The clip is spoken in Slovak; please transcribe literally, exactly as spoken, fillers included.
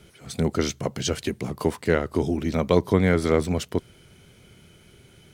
vlastne ukážeš pápeža v teplákovke, ako hulí na balkóne a zrazu máš pod...